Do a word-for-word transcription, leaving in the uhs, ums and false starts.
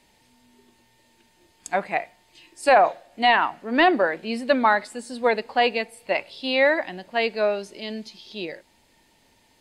Okay, so now remember, these are the marks. This is where the clay gets thick here, and the clay goes into here.